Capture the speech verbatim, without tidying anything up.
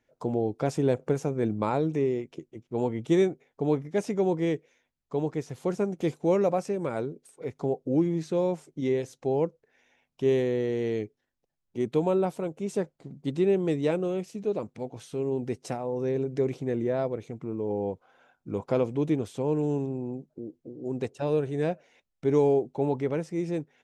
como casi las empresas del mal, de que, eh, como que quieren, como que casi como que, como que se esfuerzan que el jugador la pase mal. Es como Ubisoft y eSport que, que toman las franquicias que, que tienen mediano éxito, tampoco son un dechado de, de originalidad. Por ejemplo, lo- los Call of Duty no son un, un un dechado de originalidad, pero como que parece que dicen,